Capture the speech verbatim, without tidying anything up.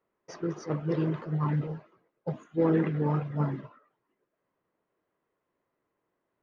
Successful submarine commander of World War One.